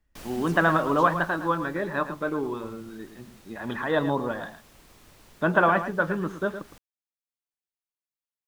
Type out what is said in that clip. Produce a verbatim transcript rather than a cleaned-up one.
وانت لما ولو واحد دخل جوه المجال هياخد باله آه، يعني من الحقيقه المره يعني. فانت لو عايز تبدا فيلم من الصفر